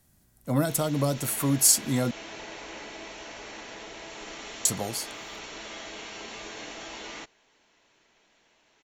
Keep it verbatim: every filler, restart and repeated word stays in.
And we're not talking about the fruits, you know, vegetables.